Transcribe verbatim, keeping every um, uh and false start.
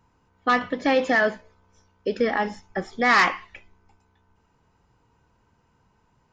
Fried potatoes, eaten as a snack.